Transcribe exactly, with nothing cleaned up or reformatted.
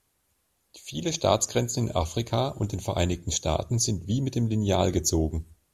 Viele Staatsgrenzen in Afrika und den Vereinigten Staaten sind wie mit dem Lineal gezogen.